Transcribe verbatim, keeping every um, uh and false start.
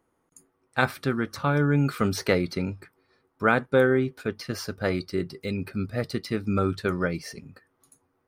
After retiring from skating, Bradbury participated in competitive motor racing.